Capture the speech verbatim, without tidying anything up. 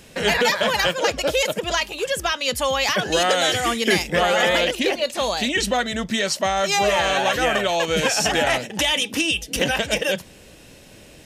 At that point, I feel like the kids could be like, can you just buy me a toy? I don't need right. the letter on your neck, bro. Right. Like, just give me a toy. Can you just buy me a new P S five, yeah. bro? Like, I don't yeah. need all this. Yeah. Daddy Pete, can I get a